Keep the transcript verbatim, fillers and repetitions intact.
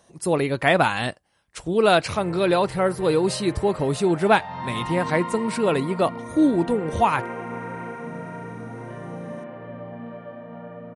做了一个改版，除了唱歌、聊天、做游戏、脱口秀之外，每天还增设了一个互动话题。